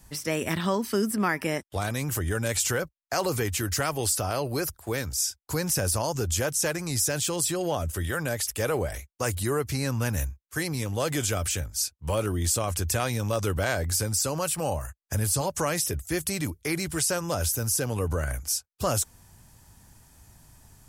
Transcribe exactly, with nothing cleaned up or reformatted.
Thursday at Whole Foods Market. Planning for your next trip? Elevate your travel style with Quince. Quince has all the jet-setting essentials you'll want for your next getaway, like European linen, premium luggage options, buttery soft Italian leather bags, and so much more. And it's all priced at fifty to eighty percent less than similar brands. Plus,